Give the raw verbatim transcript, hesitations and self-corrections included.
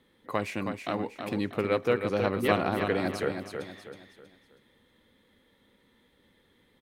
Question, Question I w- can you put it up there? Because I haven't found, I have a good answer. answer.